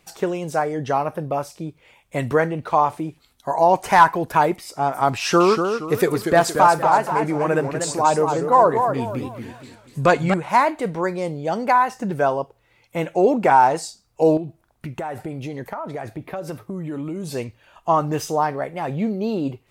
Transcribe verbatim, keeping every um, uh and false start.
Killian Zaire, Jonathan Buskey, and Brendan Coffey are all tackle types. Uh, I'm sure, sure if it was if best it was five guys, guys, maybe one of them could slide over the guard if need be. But you had to bring in young guys to develop and old guys, old guys being junior college guys, because of who you're losing on this line right now. You need